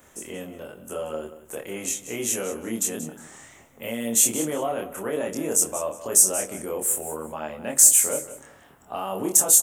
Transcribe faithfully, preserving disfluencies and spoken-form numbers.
in the, the Asia region, and she gave me a lot of great ideas about places I could go for my next trip. Uh, we touched